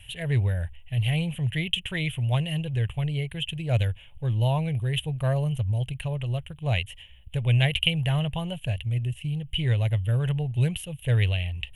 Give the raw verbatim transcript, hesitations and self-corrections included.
everywhere, and hanging from tree to tree from one end of their twenty acres to the other were long and graceful garlands of multicolored electric lights that when night came down upon the fete made the scene appear like a veritable glimpse of fairyland.